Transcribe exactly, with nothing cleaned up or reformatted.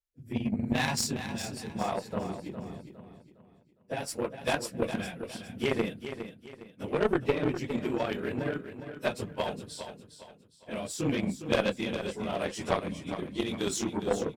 the massive, massive milestones you have. That's what that's what matters. Get in. Get in. Now, whatever damage you can do while you're in there, that's a bonus. You know, assuming that at the end of this, we're not actually talking about either getting to the Super Bowl or